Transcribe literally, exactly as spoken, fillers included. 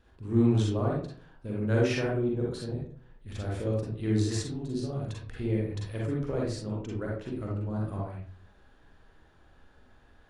The room was light, there were no shadowy nooks in it, yet I felt an irresistible desire to peer into every place not directly under my eye.